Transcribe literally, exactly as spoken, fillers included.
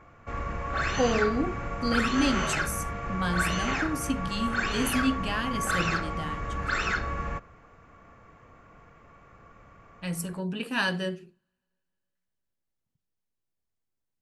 ou ler mentes, mas não conseguir desligar essa habilidade. Essa é complicada.